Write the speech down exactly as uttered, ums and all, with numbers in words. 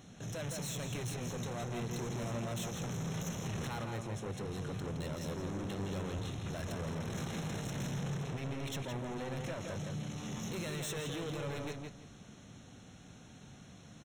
Természetesen készülünk a további turnéállomásokra. Három év még folytatódik a turné, azért ugyanúgy, ahogy lehet volna. Még mindig csak angolul énekeltek? Igen, és egy jó darabig